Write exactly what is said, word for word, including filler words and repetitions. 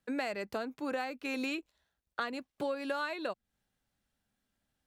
Marathon पुराय केली आनी पयलो आयलो.